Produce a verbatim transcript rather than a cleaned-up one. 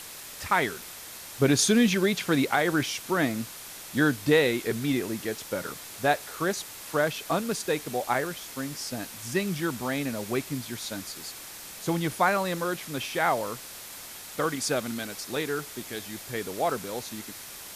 tired. But as soon as you reach for the Irish Spring, your day immediately gets better. That crisp, fresh, unmistakable Irish Spring scent zings your brain and awakens your senses. So when you finally emerge from the shower, thirty-seven minutes later, because you've paid the water bill so you can